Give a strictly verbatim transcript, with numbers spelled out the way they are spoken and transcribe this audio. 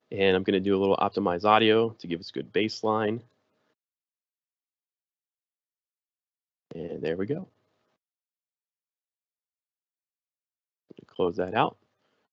And I'm going to do a little optimize audio to give us a good baseline. And there we go. Close that out.